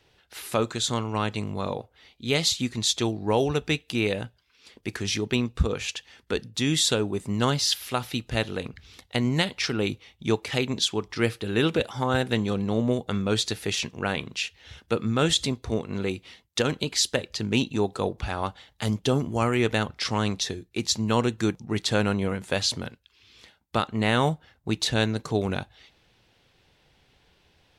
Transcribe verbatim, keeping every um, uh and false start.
Focus on riding well. Yes, you can still roll a big gear because you're being pushed, but do so with nice fluffy pedaling, and naturally your cadence will drift a little bit higher than your normal and most efficient range. But most importantly, don't expect to meet your goal power, and don't worry about trying to. It's not a good return on your investment. But now we turn the corner.